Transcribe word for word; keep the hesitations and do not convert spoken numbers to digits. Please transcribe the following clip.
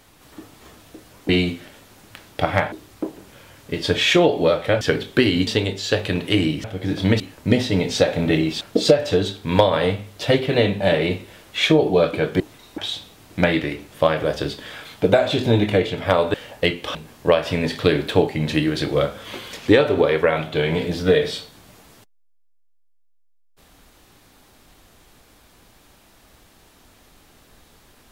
B, perhaps. It's a short worker, so it's B missing its second E, because it's miss missing its second E. Setters, my, taken in A, short worker, B, perhaps, maybe, five letters. But that's just an indication of how a pun writing this clue, talking to you as it were. The other way around doing it is this.